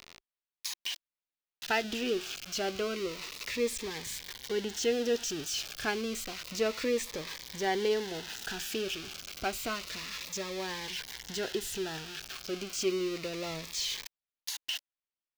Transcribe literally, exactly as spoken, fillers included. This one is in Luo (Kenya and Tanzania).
Padri, jadolo, Krismas, odiechieng jotich, kanisa, jokristo, jalemo, kafiri, pasaka, jawar, jo Islam, odiechieng yudo loch.